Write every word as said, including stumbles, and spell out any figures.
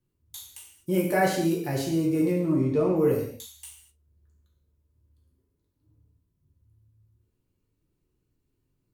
Yínká ṣe àṣeyege nínú ìdánwò rẹ̀.